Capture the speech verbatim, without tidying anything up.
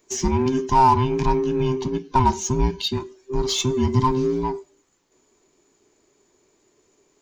Sono militare, ingrandimento di Palazzo Vecchio, verso via Gradino.